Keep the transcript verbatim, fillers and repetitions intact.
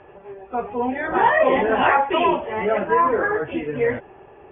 You're right. I think.